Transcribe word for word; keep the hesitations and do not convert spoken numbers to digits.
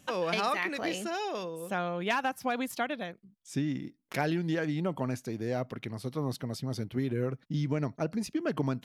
Oh, how exactly. can it be so? So, yeah, that's why we started it. Sí, Cali un día vino con esta idea porque nosotros nos conocimos en Twitter y bueno, al principio me comentó